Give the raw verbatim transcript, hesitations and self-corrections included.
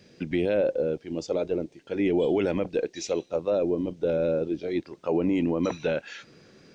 بها في مسار العداله الانتقاليه، واولها مبدا اتصال القضاء ومبدا رجعيه القوانين ومبدا